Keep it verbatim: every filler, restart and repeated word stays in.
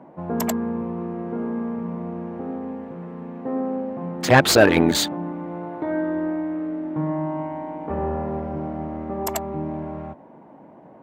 Tap Settings.